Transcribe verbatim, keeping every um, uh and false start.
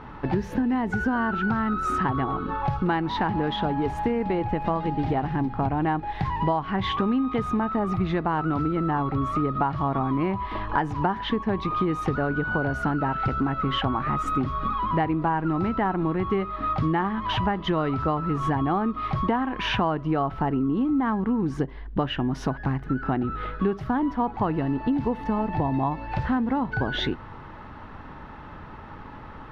دوستان عزیز و ارجمند سلام. من شهلا شایسته به اتفاق دیگر همکارانم با هشتمین قسمت از ویژه برنامه نوروزی بهارانه از بخش تاجیکی صدای خراسان در خدمت شما هستیم. در این برنامه در مورد نقش و جایگاه زنان در شادی آفرینی نوروز با شما صحبت می‌کنیم. لطفاً تا پایان این گفتار با ما همراه باشید.